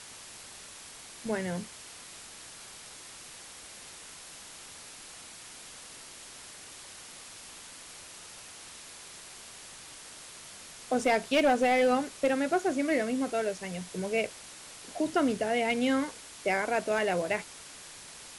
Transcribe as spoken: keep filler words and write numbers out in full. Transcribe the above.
Bueno. O sea, quiero hacer algo, pero me pasa siempre lo mismo todos los años. Como que justo a mitad de año te agarra toda la vorágine.